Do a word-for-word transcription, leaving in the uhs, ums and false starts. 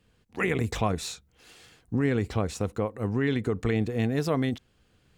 really close, really close. They've got a really good blend. And as I mentioned,